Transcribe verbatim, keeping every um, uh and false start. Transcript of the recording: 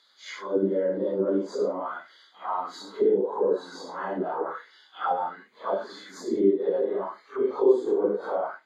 over there, and then running some um, some cable cords and some land network. Um, as you can see, uh, you know, pretty close to what uh,